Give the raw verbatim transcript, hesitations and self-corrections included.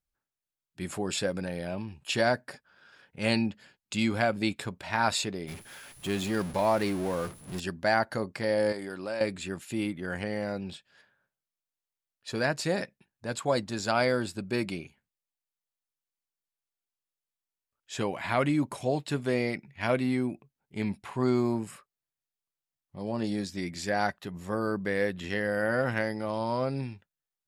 before seven a.m.? Check. And do you have the capacity? Does your body work? Is your back okay? Your legs, your feet, your hands? So that's it. That's why desire is the biggie. So how do you cultivate? How do you improve? I want to use the exact verbiage here. Hang on.